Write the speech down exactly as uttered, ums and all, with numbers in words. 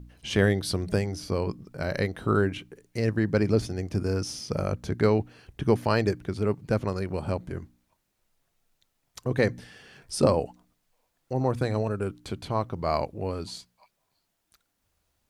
sharing some things. So I encourage everybody listening to this uh, to go to go find it, because it definitely will help you. Okay, so one more thing I wanted to, to talk about was